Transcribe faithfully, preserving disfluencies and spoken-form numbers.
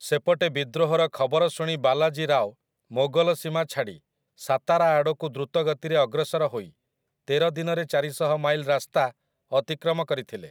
ସେପଟେ ବିଦ୍ରୋହର ଖବର ଶୁଣି ବାଲାଜୀ ରାଓ ମୋଗଲ ସୀମା ଛାଡ଼ି ସାତାରା ଆଡ଼କୁ ଦ୍ରୁତ ଗତିରେ ଅଗ୍ରସର ହୋଇ ତେର ଦିନରେ ଚାରିଶହ ମାଇଲ ରାସ୍ତା ଅତିକ୍ରମ କରିଥିଲେ ।